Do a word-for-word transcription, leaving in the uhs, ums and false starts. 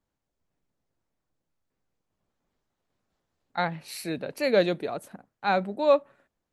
哎，是的，这个就比较惨。哎，不过